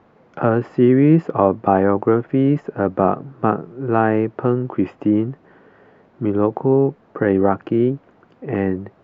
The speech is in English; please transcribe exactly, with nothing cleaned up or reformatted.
A series of biographies about Mak Lai Peng Christine, Milenko Prvacki, and